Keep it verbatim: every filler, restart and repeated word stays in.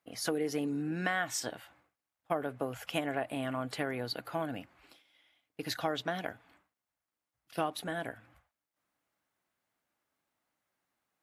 So it is a massive part of both Canada and Ontario's economy, because cars matter. Jobs matter.